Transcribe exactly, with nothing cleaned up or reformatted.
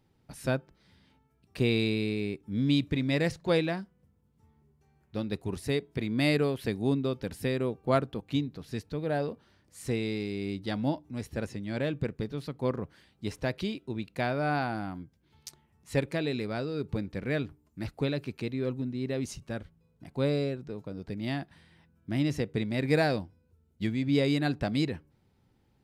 que mi primera escuela, donde cursé primero, segundo, tercero, cuarto, quinto, sexto grado, se llamó Nuestra Señora del Perpetuo Socorro y está aquí ubicada cerca del elevado de Puente Real, una escuela que he querido algún día ir a visitar. Me acuerdo cuando tenía, imagínense, primer grado, yo vivía ahí en Altamira.